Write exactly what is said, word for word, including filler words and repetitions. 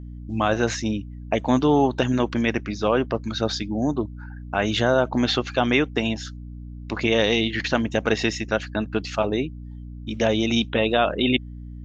Mas assim, aí quando terminou o primeiro episódio para começar o segundo, aí já começou a ficar meio tenso, porque é justamente apareceu esse traficante que eu te falei, e daí ele pega, ele